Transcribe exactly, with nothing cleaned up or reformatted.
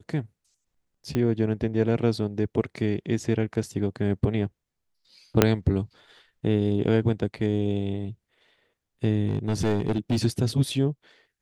¿Qué? Sí, o yo no entendía la razón de por qué ese era el castigo que me ponía. Por ejemplo, eh, me doy cuenta que, eh, no sé, el piso está sucio